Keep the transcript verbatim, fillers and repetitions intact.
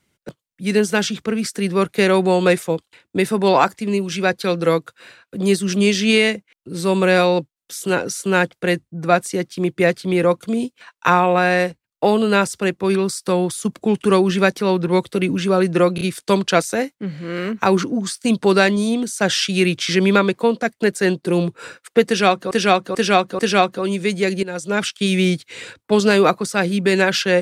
Jeden z našich prvých streetworkerov bol Mefo. Mefo bol aktívny užívateľ drog. Dnes už nežije, zomrel sna- snáď pred dvadsiatimi piatimi rokmi, ale on nás prepojil s tou subkultúrou užívateľov drog, ktorí užívali drogy v tom čase mm-hmm. a už ústnym podaním sa šíri. Čiže my máme kontaktné centrum v Petržalke, Petržalke, Petržalke, Petržalke. Oni vedia, kde nás navštíviť, poznajú, ako sa hýbe naše